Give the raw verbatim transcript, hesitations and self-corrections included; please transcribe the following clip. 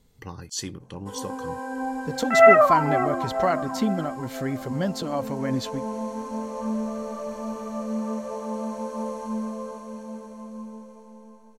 Apply. see mcdonalds dot com. The TalkSport Fan Network is proudly teaming up with Free for Mental Health Awareness Week.